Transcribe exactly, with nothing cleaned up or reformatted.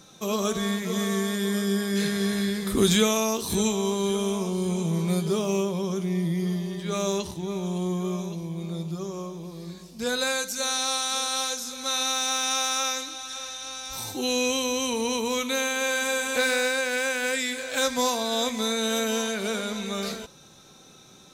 کجا خون داری کجا خون داری دلت از من خونه ای امام